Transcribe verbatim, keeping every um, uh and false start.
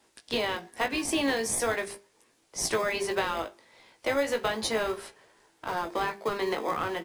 Yeah. Have you seen those sort of stories about, there was a bunch of uh, black women that were on a